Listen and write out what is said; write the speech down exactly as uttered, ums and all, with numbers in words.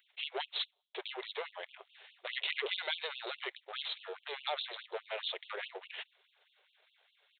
he wants to do what he's doing right now. Like, if you can imagine an Olympic race, or obviously he's going to medals like for anyone.